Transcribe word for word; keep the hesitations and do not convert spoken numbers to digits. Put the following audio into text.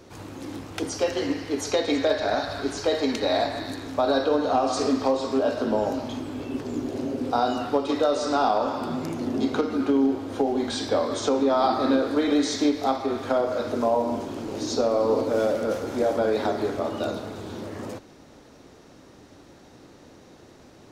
It's getting, it's getting better, it's getting there, but I don't ask the impossible at the moment. And what he does now, he couldn't do four weeks ago. So we are in a really steep uphill curve at the moment, so uh, we are very happy about that.